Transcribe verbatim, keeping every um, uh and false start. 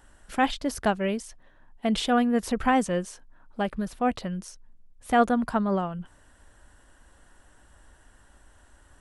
fresh discoveries, and showing that surprises, like misfortunes, seldom come alone.